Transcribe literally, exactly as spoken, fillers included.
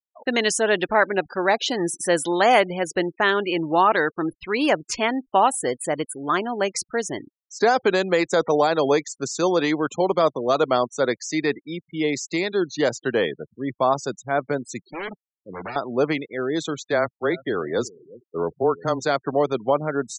The Minnesota Department of Corrections says lead has been found in water from three of ten faucets at its Lino Lakes prison. Staff and inmates at the Lino Lakes facility were told about the lead amounts that exceeded E P A standards yesterday. The three faucets have been secured and are not living areas or staff break areas. The report comes after more than one hundred